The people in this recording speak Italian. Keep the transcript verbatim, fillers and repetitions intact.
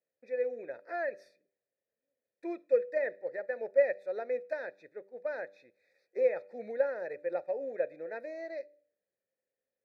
una, anzi, tutto il tempo che abbiamo perso a lamentarci, preoccuparci e accumulare per la paura di non avere,